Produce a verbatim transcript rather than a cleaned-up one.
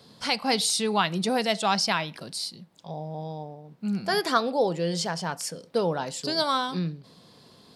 太快吃完，你就会再抓下一个吃。哦，嗯，但是糖果我觉得是下下策，对我来说。真的吗？嗯。